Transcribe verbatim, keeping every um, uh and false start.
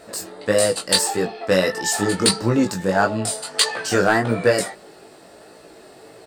Bad, es wird bad. Ich will gebullied werden. Ich reime bad.